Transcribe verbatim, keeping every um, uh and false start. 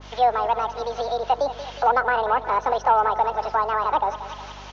Review of my Redmax E B Z eighty fifty. Well, not mine anymore. Uh, somebody stole all my equipment, which is why now I have Echoes.